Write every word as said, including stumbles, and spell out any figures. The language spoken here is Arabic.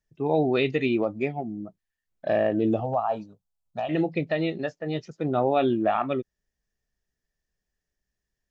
بتوعه وقدر يوجههم آه، للي هو عايزه. مع ان ممكن تاني ناس تانية تشوف ان هو اللي عمله